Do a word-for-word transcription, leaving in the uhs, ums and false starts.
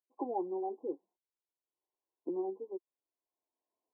como no manches. No manches.